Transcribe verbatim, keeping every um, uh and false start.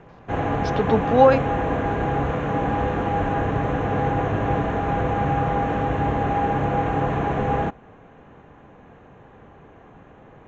Что, тупой?